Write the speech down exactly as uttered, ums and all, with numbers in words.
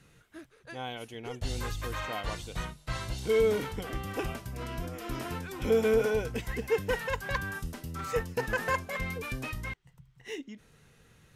Nah, Adrian, I'm doing this first try. Watch this. you